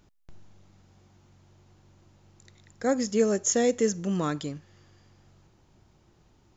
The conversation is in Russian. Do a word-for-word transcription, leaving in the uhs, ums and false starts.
как сделать сайт из бумаги